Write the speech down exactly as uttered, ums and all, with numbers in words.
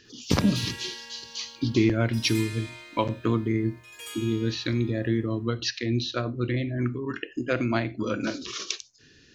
They are Joel, Otto Dave Davison, Gary Roberts, Ken Sabourin, and goaltender Mike Vernon.